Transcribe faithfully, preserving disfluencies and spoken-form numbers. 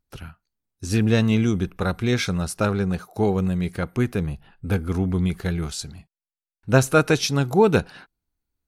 Земля не любит проплешин, оставленных коваными копытами да грубыми колесами. Достаточно года,